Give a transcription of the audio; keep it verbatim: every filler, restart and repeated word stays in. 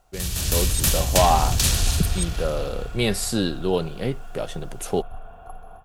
求职的话，你的面试如果你哎表现得不错，